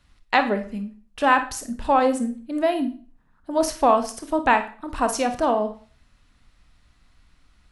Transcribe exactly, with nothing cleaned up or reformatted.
Everything, traps and poison, in vain. I was forced to fall back on pussy after all.